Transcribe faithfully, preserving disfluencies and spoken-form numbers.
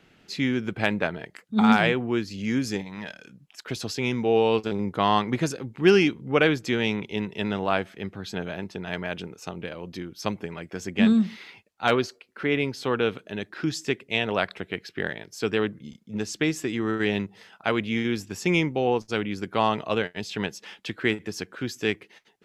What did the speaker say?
to the pandemic, mm-hmm. I was using crystal singing bowls and gong, because really what I was doing in, in a live in-person event, and I imagine that someday I will do something like this again, mm. I was creating sort of an acoustic and electric experience. So there would be, in the space that you were in, I would use the singing bowls, I would use the gong, other instruments to create this acoustic